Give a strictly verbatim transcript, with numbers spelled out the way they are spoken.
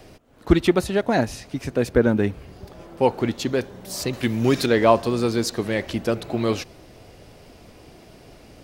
Curitiba você já conhece, o que, que você está esperando aí? Pô, Curitiba é sempre muito legal, todas as vezes que eu venho aqui, tanto com meus